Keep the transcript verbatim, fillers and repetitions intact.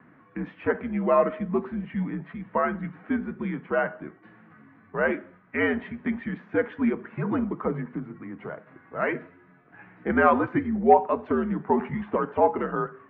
is checking you out if she looks at you and she finds you physically attractive, right? And she thinks you're sexually appealing because you're physically attractive, right? And now let's say you walk up to her and you approach her, you start talking to her,